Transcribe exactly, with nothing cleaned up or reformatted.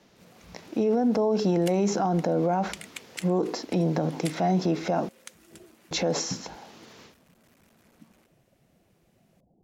Even though he lays on the rough road in the defense, he felt anxious.